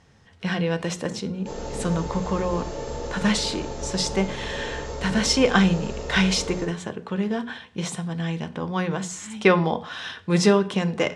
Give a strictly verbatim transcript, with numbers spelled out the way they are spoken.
やはり私たちにその心を正しい、そして正しい愛に返してくださる、これがイエス様の愛だと思います。今日も無条件で